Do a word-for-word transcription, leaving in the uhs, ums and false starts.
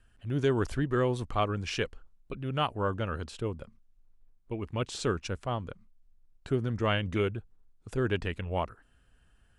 I knew there were three barrels of powder in the ship, but knew not where our gunner had stowed them. But with much search I found them. Two of them dry and good, the third had taken water.